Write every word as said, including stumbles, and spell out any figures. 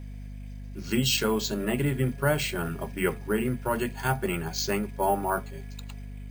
This shows a negative impression of the upgrading project happening at Saint Paul Market.